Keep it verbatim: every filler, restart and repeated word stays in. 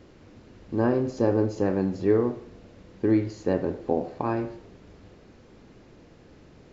nine seven seven zero three seven four five